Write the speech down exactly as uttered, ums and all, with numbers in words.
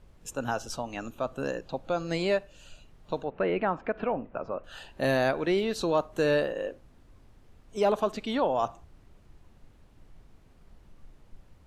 den här säsongen, för att eh, toppen är topp åtta är ganska trångt alltså. Eh, och det är ju så att eh, i alla fall tycker jag att